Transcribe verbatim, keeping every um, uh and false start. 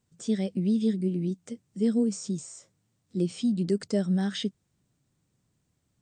huit virgule huit zéro six. Les filles du docteur March